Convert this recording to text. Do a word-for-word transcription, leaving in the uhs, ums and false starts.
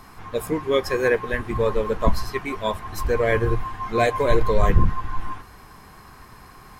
The fruit works as a repellent because of the toxicity of steroidal glycol alkaloid.